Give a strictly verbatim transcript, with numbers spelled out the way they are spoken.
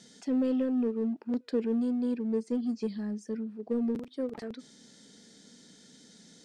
Watermelon ni urubuto runini rumeze nk'igihaza, ruvugwa mu buryo butandukanye.